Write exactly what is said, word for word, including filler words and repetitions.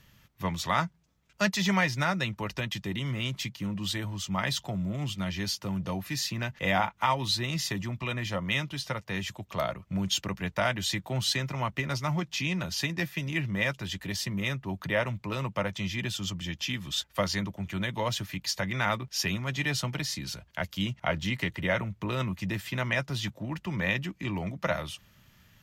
Vamos lá? Antes de mais nada, é importante ter em mente que um dos erros mais comuns na gestão da oficina é a ausência de um planejamento estratégico claro. Muitos proprietários se concentram apenas na rotina, sem definir metas de crescimento ou criar um plano para atingir esses objetivos, fazendo com que o negócio fique estagnado, sem uma direção precisa. Aqui, a dica é criar um plano que defina metas de curto, médio e longo prazo.